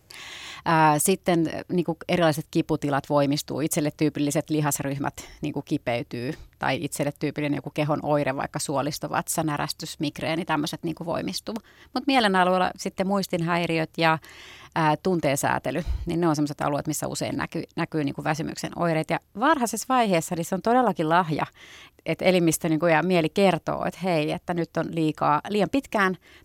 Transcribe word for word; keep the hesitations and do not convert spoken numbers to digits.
Ää, sitten niin kuin erilaiset kiputilat voimistuu, itselle tyypilliset lihasryhmät niin kuin kipeytyy tai itselle tyypillinen joku kehon oire, vaikka suolisto, vatsa, närästys, migreeni, tämmöiset niin kuin voimistuu. Mutta mielen alueella sitten muistinhäiriöt ja ää, tunteensäätely, niin ne on sellaiset alueet, missä usein näkyy, näkyy niin kuin väsymyksen oireet. Ja varhaisessa vaiheessa niin se on todellakin lahja, että elimistö niin kuin ja mieli kertoo, että hei, että nyt on liikaa, liian pitkään